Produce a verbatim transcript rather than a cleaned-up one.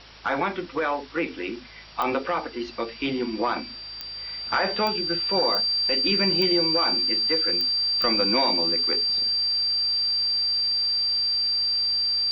I want to dwell briefly on the properties of helium one. I've told you before that even helium one is different from the normal liquids.